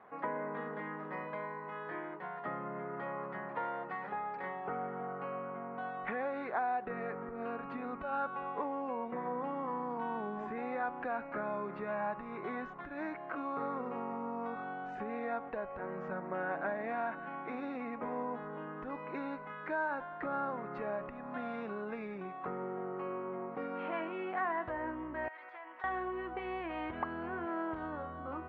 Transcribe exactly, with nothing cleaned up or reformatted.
Hei adek berjilbab ungu, siapkah kau jadi istriku? Siap datang sama ayah ibu untuk ikat kau jadi milikku. Hei abang bercentang biru,